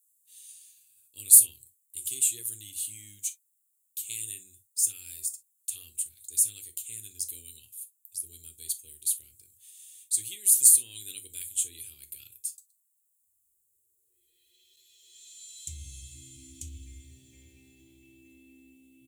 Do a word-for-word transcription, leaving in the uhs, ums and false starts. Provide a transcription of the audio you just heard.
on a song, in case you ever need huge cannon-sized tom tracks. They sound like a cannon is going off, is the way my bass player described them. So here's the song, then I'll go back and show you how I got it.